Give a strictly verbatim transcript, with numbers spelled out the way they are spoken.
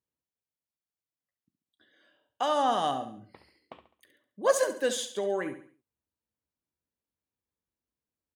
Um, wasn't this story